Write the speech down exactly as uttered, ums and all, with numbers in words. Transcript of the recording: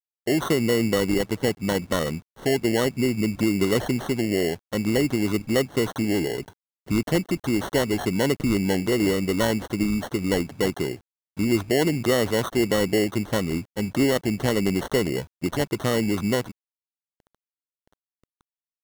also known by the epithet madman, fought the white movement during the Russian Civil War, and later was a bloodthirsty warlord. He attempted to establish a monarchy in Mongolia and the lands to the east of Lake Baikal. He was born in Graz, Austria by a Balkan family, and grew up in Tallinn in Estonia, which at the time was not